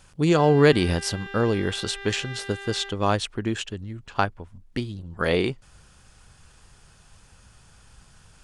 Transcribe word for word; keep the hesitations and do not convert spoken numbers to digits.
We already had some earlier suspicions that this device produced a new type of beam ray.